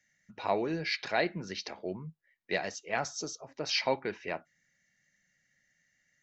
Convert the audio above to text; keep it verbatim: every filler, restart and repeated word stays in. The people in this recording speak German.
Paul streiten sich darum, wer als erstes auf das Schaukelpferd